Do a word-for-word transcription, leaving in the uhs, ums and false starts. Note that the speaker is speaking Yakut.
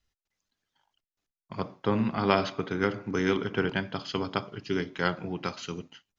Оттон алааспытыгар быйыл өтөрүтэн тахсыбатах үчүгэйкээн уу тахсыбыт